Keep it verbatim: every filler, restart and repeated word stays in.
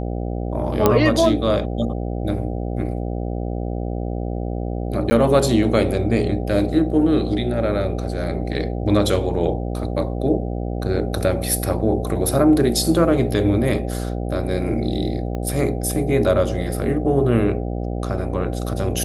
어, 어, 여러 일본, 가지가 네, 음, 어, 여러 가지 이유가 있는데 일단 일본은 우리나라랑 가장 게 문화적으로 가깝고 그 그다음 비슷하고 그리고 사람들이 친절하기 때문에 나는 이 세, 세계 나라 중에서 일본을 가는 걸 가장